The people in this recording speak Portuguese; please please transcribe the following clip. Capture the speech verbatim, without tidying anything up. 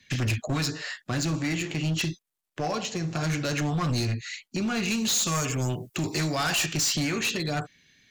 tipo de coisa, mas eu vejo que a gente pode tentar ajudar de uma maneira. Imagine só, João, tu, eu acho que se eu chegar